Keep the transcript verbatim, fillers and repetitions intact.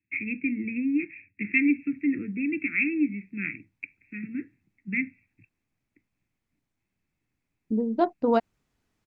الحاجات اللي هي تخلي الصوت اللي قدامك عايز يسمعك، فاهمة؟ بس بالظبط.